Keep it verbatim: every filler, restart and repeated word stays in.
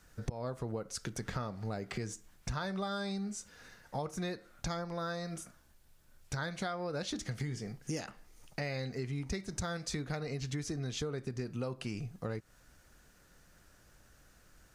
bar for what's good to come. Like his timelines, alternate timelines, time travel, that shit's confusing. Yeah. And if you take the time to kind of introduce it in the show like they did Loki, or like